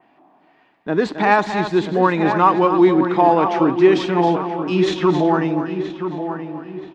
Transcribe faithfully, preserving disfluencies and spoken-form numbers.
Now, this passage this morning is not what we would call a traditional Easter morning